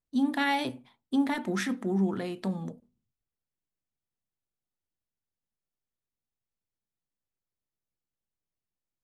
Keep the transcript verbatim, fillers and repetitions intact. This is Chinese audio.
应该应该不是哺乳类动物。